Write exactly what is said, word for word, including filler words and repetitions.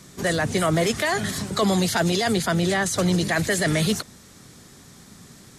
De Latinoamérica, como mi familia, mi familia son inmigrantes de México.